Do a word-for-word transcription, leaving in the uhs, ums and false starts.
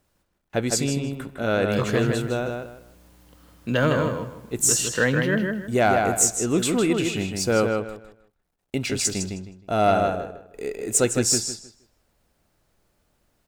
Have you, Have seen, you seen uh, any trailers of that? No. no. It's The Stranger? Stranger? Yeah, yeah it's, it's, it looks it really looks interesting. interesting. So, interesting. interesting. Uh, it's like, like this...